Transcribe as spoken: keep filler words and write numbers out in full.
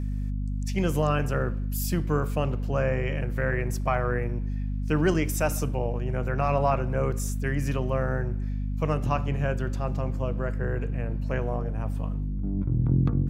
Tina's lines are super fun to play and very inspiring. They're really accessible, you know, they're not a lot of notes, they're easy to learn. Put on Talking Heads or Tom Tom Club record and play along and have fun.